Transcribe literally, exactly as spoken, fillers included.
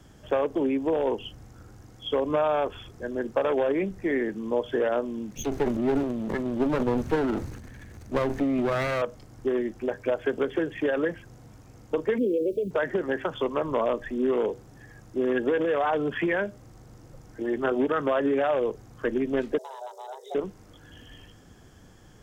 sábado tuvimos zonas en el Paraguay en que no se han suspendido en, en ningún momento el, la actividad de las clases presenciales, porque el nivel de contagio en esas zonas no ha sido de relevancia, en algunas no ha llegado felizmente,